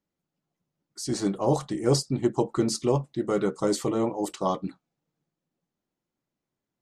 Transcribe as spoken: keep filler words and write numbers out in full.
Sie sind auch die ersten Hip-Hop-Künstler, die bei der Preisverleihung auftraten.